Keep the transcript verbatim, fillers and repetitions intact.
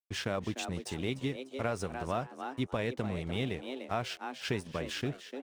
больше обычной телеги раза в два, и поэтому имели аж шесть больших